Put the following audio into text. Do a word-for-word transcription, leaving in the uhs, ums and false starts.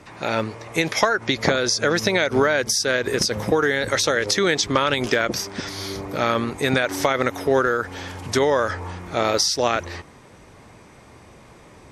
Um, in part because everything I'd read said it's a quarter, or sorry, a two-inch mounting depth um, in that five and a quarter door uh, slot.